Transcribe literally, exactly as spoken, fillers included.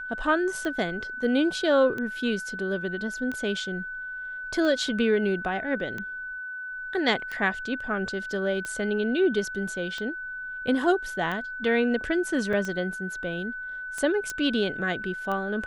Upon this event, the nuncio refused to deliver the dispensation, till it should be renewed by Urban. And that crafty pontiff delayed sending a new dispensation, in hopes that, during the prince's residence in Spain, some expedient might be fallen upon